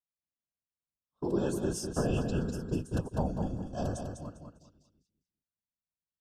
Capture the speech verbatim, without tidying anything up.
Who is this stranger to speak the phone past?